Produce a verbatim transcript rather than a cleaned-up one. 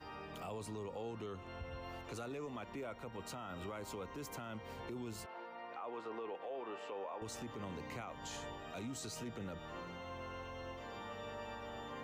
I was a little older, because I lived with my tia a couple times, right? So at this time, it was, I was a little older, so I was sleeping on the couch. I used to sleep in the